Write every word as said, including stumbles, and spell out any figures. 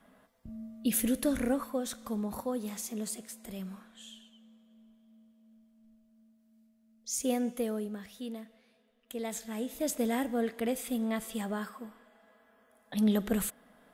y frutos rojos como joyas en los extremos. Siente o imagina que las raíces del árbol crecen hacia abajo, en lo profundo.